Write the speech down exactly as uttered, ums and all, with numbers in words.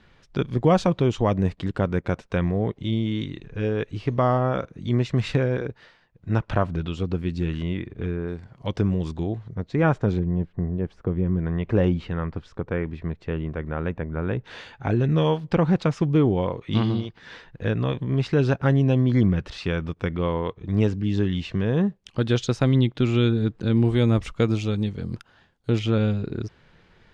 Wygłaszał to już ładnych kilka dekad temu i, i chyba i myśmy się naprawdę dużo dowiedzieli o tym mózgu. Znaczy jasne, że nie, nie wszystko wiemy, no nie klei się nam to wszystko tak, jakbyśmy chcieli i tak dalej, i tak dalej, ale no trochę czasu było i mhm. no myślę, że ani na milimetr się do tego nie zbliżyliśmy. Chociaż czasami niektórzy mówią na przykład, że nie wiem, że